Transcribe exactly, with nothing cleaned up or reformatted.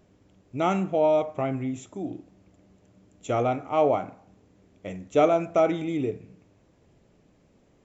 Nan Hua Primary School, Jalan Awan and Jalan Tari Lilin.